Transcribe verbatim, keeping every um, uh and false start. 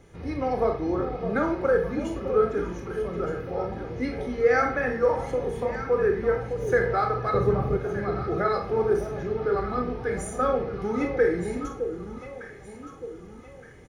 inovadora, não prevista durante as discussões da reforma e que é a melhor solução que poderia ser dada para a Zona Franca de Manaus. O relator decidiu pela manutenção do I P I